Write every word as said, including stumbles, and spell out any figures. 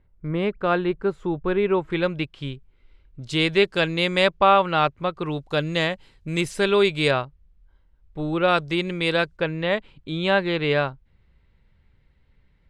में कल्ल इक सुपरहीरो फिल्म दिक्खी जेह्दे कन्नै में भावनात्मक रूप कन्नै निस्सल होई गेआ। पूरा दिन मेरा कन्नै इ'यां गै रेहा।